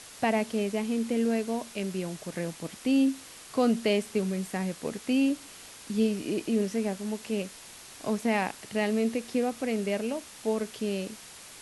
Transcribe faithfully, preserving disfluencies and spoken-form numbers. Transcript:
para que ese agente luego envíe un correo por ti, conteste un mensaje por ti y, y, y uno se queda como que, o sea, realmente quiero aprenderlo porque